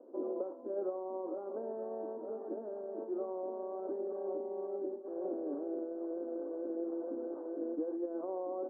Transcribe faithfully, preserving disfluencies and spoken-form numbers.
گریه ها